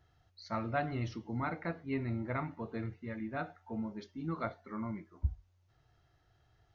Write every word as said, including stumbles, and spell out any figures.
Saldaña y su comarca tienen gran potencialidad como destino gastronómico.